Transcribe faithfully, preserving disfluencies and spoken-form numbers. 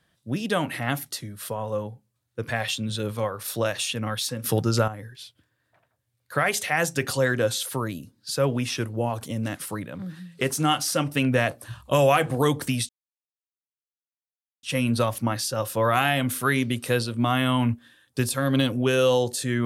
we don't have to follow the passions of our flesh and our sinful desires. Christ has declared us free, so we should walk in that freedom. Mm-hmm. It's not something that, oh, I broke these chains off myself, or I am free because of my own determinate will to